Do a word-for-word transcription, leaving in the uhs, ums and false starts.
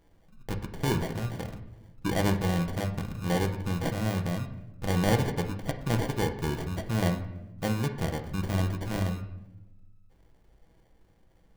Two, the editor text notice that Amazon, or notice that the text message received in command, and looked at it from time to time.